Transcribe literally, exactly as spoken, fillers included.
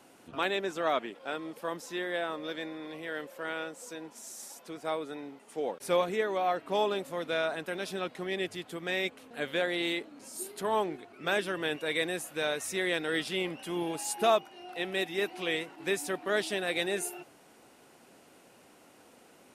My name is Rabi. I'm from Syria. I'm living here in France since two thousand four. So here we are calling for the international community to make a very strong measurement against the Syrian regime to stop immediately this repression against